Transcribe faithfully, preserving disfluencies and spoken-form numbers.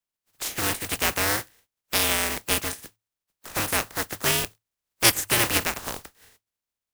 two and two together, and it just comes out perfectly, it's going to be about hope.